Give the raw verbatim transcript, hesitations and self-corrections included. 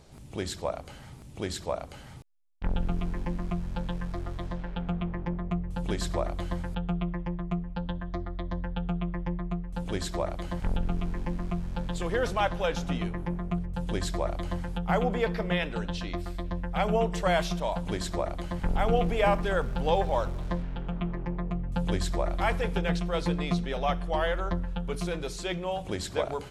Please clap. Please clap. Please clap. Please clap. So here's my pledge to you. Please clap. I will be a commander-in-chief. I won't trash talk. Please clap. I won't be out there blowhard. Please clap. I think the next president needs to be a lot quieter, but send a signal. Please clap. That we're